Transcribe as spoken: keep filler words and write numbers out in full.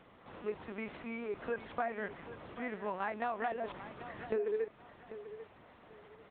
Mitsubishi Eclipse Spider. Beautiful, I know, right?